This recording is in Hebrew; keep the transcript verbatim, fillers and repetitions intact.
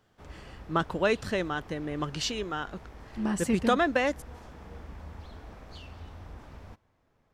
מה קורה איתכם, מה אתם מרגישים, מה... מה עשיתם? ופתאום הם בעצם...